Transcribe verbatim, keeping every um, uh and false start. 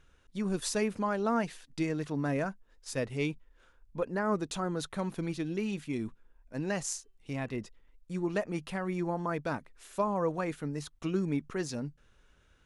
"You have saved my life, dear little Maia," said he, "but now the time has come for me to leave you, unless," he added, "you will let me carry you on my back, far away from this gloomy prison."